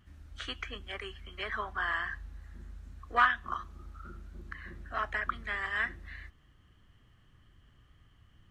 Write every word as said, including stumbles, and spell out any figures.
คิดถึงอะดิถึงได้โทรมาว่างเหรอรอแป๊บนึงนะ